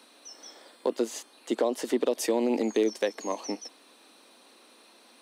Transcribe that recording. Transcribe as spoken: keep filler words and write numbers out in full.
oder die ganzen Vibrationen im Bild wegmachen.